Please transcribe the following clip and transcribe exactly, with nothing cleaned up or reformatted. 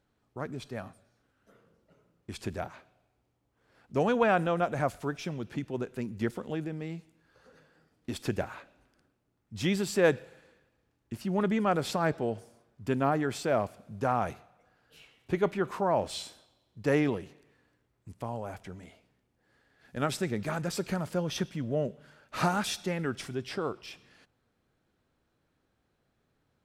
write this down, is to die. The only way I know not to have friction with people that think differently than me is to die. Jesus said, if you want to be my disciple, deny yourself, die. Pick up your cross daily and follow after me. And I was thinking, God, that's the kind of fellowship you want. High standards for the church.